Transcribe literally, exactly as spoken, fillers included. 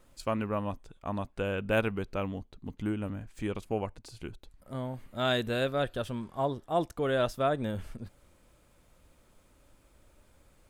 Så vann ju bland annat, annat derbyt där mot, mot Luleå med fyra två vart det till slut. Ja, nej, det verkar som all, allt går deras väg nu.